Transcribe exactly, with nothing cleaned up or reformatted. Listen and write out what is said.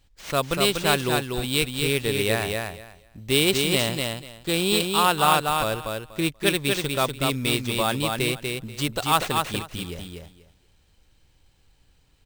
सभनें शा लोकप्रिय खेड रेहा है। देश ने कई हालात पर क्रिकेट विश्व कप दी मेजबानी ते जित्त हासल कीती है।